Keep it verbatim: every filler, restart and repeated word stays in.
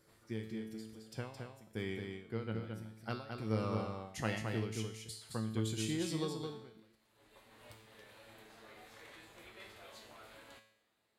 the idea of this tale. They go to, I like the triangular shapes from Medusa. She is a little bit